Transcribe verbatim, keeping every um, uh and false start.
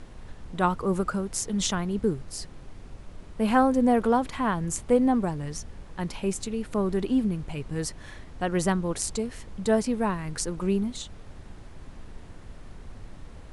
dark overcoats and shiny boots. They held in their gloved hands thin umbrellas and hastily folded evening papers that resembled stiff, dirty rags of greenish,